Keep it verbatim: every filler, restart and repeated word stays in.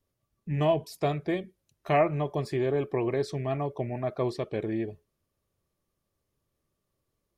No obstante, Carl no considera el progreso humano como una causa perdida.